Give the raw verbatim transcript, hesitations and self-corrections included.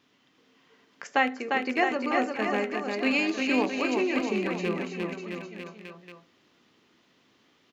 Кстати, у тебя забыла сказать, что я еще очень-очень люблю.